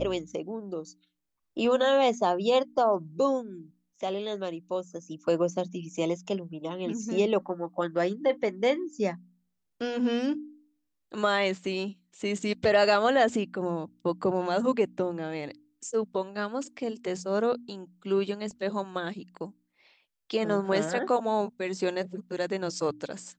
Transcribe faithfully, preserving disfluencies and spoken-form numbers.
pero en segundos. Y una vez abierto, ¡boom!, salen las mariposas y fuegos artificiales que iluminan el Ujú, cielo, como cuando hay independencia. ujú. Mae, sí, sí, sí, pero hagámoslo así, como, po- como más juguetón. A ver, supongamos que el tesoro incluye un espejo mágico que nos muestra Ajá. como versiones futuras de nosotras.